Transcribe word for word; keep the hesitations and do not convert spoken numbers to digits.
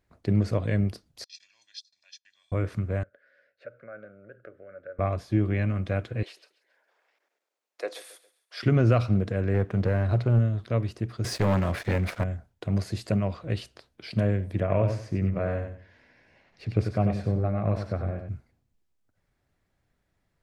Denen muss auch eben psychologisch zum Beispiel geholfen werden. Ich hatte mal 'nen Mitbewohner, der war aus Syrien und der hatte echt der hat f schlimme Sachen miterlebt und der hatte, glaube ich, Depressionen auf jeden Fall. Da musste ich dann auch echt schnell wieder ausziehen, weil ich habe das gar nicht so lange ausgehalten.